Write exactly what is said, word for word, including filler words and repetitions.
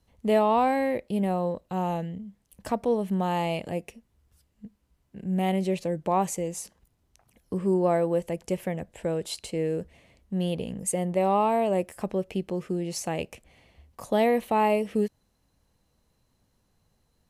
There are, you know, um, a couple of my like managers or bosses who are with like different approach to meetings, and there are like a couple of people who just like clarify who